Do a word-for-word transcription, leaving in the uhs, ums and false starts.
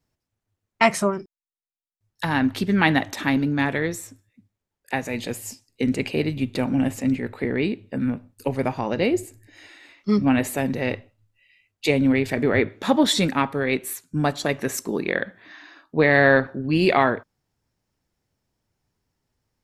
Excellent. Um, keep in mind that timing matters. As I just indicated, you don't want to send your query in the, over the holidays. Mm. You want to send it January, February. Publishing operates much like the school year, where we are